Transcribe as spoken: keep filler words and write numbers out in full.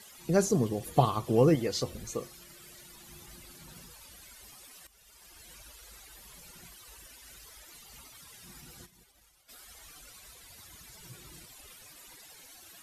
应该是这么说，法国的也是红色。